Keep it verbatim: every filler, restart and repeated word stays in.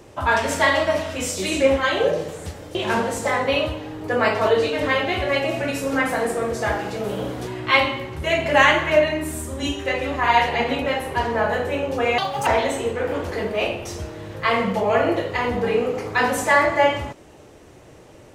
Understanding the history behind, understanding the mythology behind it, and I think pretty soon my son is going to start teaching me. And their grandparents week that you had, I think that's another thing where a child is able to connect and bond and bring, understand that